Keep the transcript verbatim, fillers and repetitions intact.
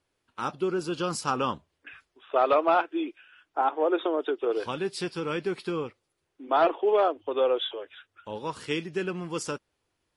عبدالرضا جان سلام. سلام مهدی، احوال شما چطوره؟ حالت چطوره های دکتر؟ من خوبم خدا را شکر. آقا خیلی دلمون واسه